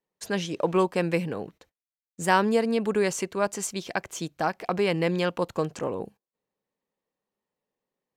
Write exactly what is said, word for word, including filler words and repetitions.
snaží obloukem vyhnout. Záměrně buduje situace svých akcí tak, aby je neměl pod kontrolou.